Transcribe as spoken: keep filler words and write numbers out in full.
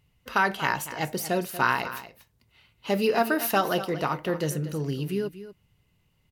Podcast, Podcast episode five. five. Have you ever felt like your doctor doesn't believe you?